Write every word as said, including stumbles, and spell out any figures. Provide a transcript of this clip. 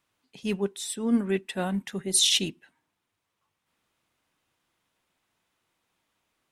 He would soon return to his sheep.